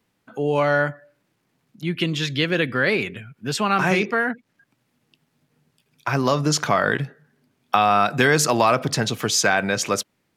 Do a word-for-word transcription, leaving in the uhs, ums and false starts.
or you can just give it a grade. This one on I, paper. I love this card. Uh, there is a lot of potential for sadness. Let's